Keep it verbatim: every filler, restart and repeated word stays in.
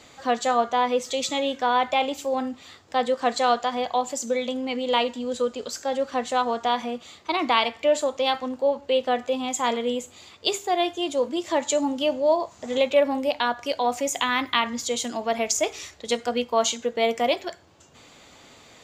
खर्चा होता है, स्टेशनरी का, टेलीफोन का जो खर्चा होता है, ऑफिस बिल्डिंग में भी लाइट यूज़ होती है उसका जो खर्चा होता है है ना, डायरेक्टर्स होते हैं आप उनको पे करते हैं सैलरीज़। इस तरह के जो भी खर्चे होंगे वो रिलेटेड होंगे आपके ऑफिस एंड एडमिनिस्ट्रेशन ओवरहेड से। तो जब कभी कॉस्ट शीट प्रिपेयर करें तो